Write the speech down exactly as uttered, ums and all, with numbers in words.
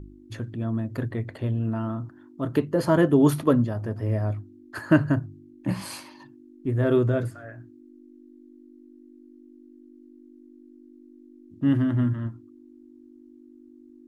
छुट्टियों में क्रिकेट खेलना। और कितने सारे दोस्त बन जाते थे यार। इधर उधर से। हम्म हम्म हम्म हम्म।